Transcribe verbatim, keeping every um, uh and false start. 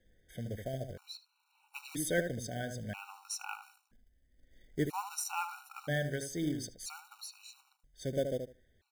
from the fathers, to circumcise a man on the Sabbath. If on the Sabbath a man receives circumcision, so that the